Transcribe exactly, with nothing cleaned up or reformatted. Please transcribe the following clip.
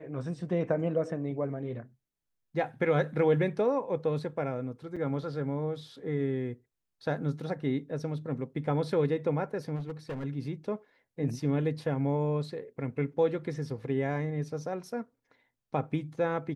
No sé si ustedes también lo hacen de igual manera. Ya, pero eh, ¿revuelven todo o todo separado? Nosotros, digamos, hacemos, eh, o sea, nosotros aquí hacemos, por ejemplo, picamos cebolla y tomate, hacemos lo que se llama el guisito, Ujú. encima le echamos, eh, por ejemplo, el pollo que se sofría en esa salsa, papita